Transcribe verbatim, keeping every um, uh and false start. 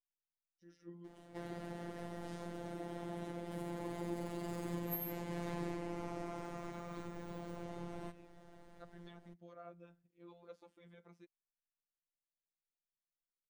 Na primeira temporada, eu, eu só fui ver pra ser